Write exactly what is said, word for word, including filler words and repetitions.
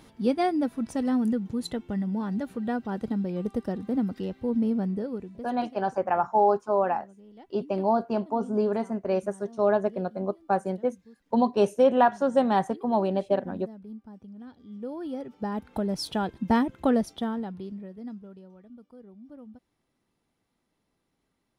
எதை அந்த ஃபுட்ஸ் எல்லாம் வந்து பூஸ்ட் அப் பண்ணுமோ அந்த ஃபுட்டா பார்த்து நம்ம எடுத்துக்கிறது நமக்கு எப்பவுமே வந்து ஒரு en el que no se trabajó ocho horas y tengo tiempos libres entre esas ocho horas de que no tengo pacientes, como que ese lapso se me hace como bien eterno. Yo அப்படின்னு பாத்தீங்கன்னா lower bad cholesterol bad cholesterol அப்படின்றது நம்மளுடைய உடம்புக்கு ரொம்ப ரொம்ப